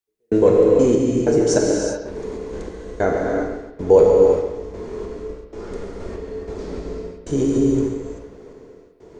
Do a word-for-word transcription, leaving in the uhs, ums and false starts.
บทที่ห้าสิบสามกับบทที่